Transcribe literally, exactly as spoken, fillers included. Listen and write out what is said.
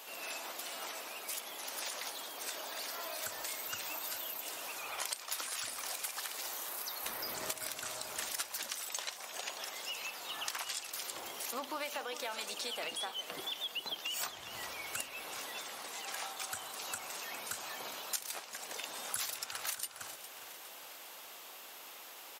Vous pouvez fabriquer un medikit avec ça.